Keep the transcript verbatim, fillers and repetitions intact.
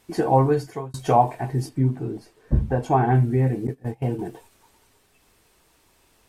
The teacher always throws chalk at his pupils, that's why I'm wearing a helmet.